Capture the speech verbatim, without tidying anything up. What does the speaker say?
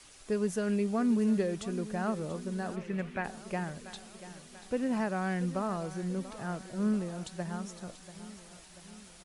There was only one window to look out of, and that was in a back garret, but it had iron bars and looked out only onto the housetop.